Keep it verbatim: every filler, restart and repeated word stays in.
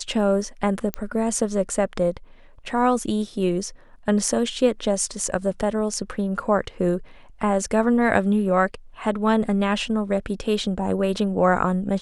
chose and the Progressives accepted Charles E. Hughes, an Associate Justice of the Federal Supreme Court who, as governor of New York, had won a national reputation by waging war on